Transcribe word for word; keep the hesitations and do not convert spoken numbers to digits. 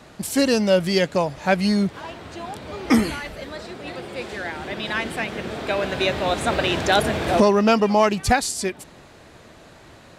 Fit in the vehicle. Have you? I don't believe I, unless you leave a figure out. I mean, Einstein can go in the vehicle if somebody doesn't go. Well, remember, Marty tests it.